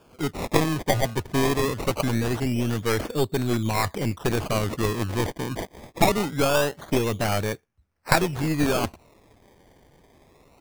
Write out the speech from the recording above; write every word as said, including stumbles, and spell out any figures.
It stings to have the creator of such an amazing universe openly mock and criticize your existence. How do you feel about it? How did you do that?